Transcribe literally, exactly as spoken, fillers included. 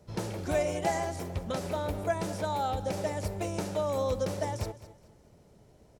Greatest, my fun friends are the best people, the best